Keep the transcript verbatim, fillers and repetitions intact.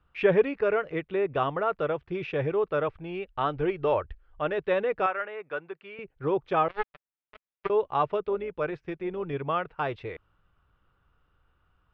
શહેરીકરણ એટલે ગામડા તરફથી શહેરો તરફની આંધળી દોટ અને તેને કારણે ગંદકી, રોગચાળો, આફતોની પરિસ્થિતિનું નિર્માણ થાય છે.